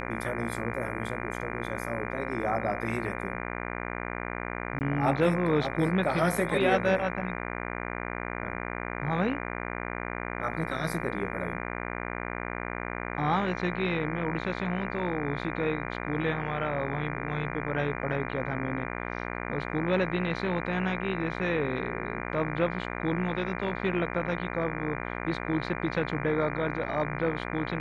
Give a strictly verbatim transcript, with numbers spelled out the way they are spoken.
पीछा नहीं छोड़ता, हमेशा कुछ ना कुछ ऐसा होता है कि याद आते ही रहते हैं। हम्म, आपने जब आपने स्कूल में थे कहाँ से तो करी है याद आ पढ़ाई? रहा था लेकिन। हाँ भाई। आपने कहाँ से करी है पढ़ाई? हाँ वैसे कि मैं उड़ीसा से हूँ, तो उसी का एक स्कूल है हमारा, वहीं वहीं पे पढ़ाई पढ़ाई किया था मैंने। और स्कूल वाले दिन ऐसे होते हैं ना कि जैसे तब जब स्कूल में होते थे तो फिर लगता था कि कब इस स्कूल से पीछा छूटेगा, अगर ज- अब जब स्कूल से